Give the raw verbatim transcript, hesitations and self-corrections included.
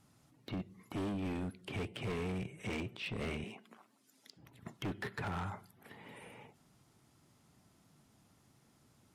D U K K H A, Dukka.